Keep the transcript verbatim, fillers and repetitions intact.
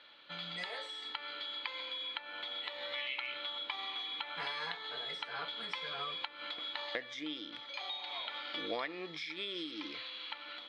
Miss? Ah, but I stopped myself. A G. One G.